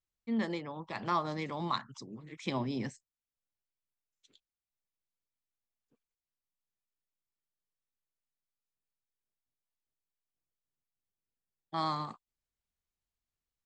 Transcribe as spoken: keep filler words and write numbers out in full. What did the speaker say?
新的那种感到的那种满足，就挺有意思。嗯